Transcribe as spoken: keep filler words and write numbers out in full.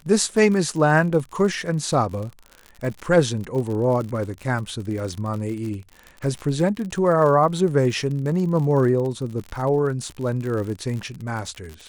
This famous land of Kush and Saba, at present overawed by the camps of the Osmani, has presented to our observation many memorials of the power and splendor of its ancient masters.